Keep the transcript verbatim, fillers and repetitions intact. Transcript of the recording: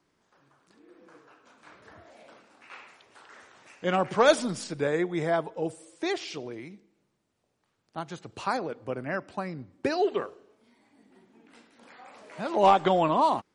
In our presence today, we have officially not just a pilot, but an airplane builder. There's a lot going on.